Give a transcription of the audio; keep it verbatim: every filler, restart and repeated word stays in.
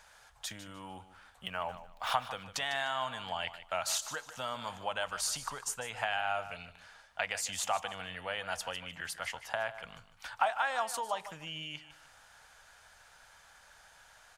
to, you know, hunt them down and, like, uh, strip them of whatever secrets they have, and I guess you stop anyone in your way, and that's why you need your special tech. And I, I also like the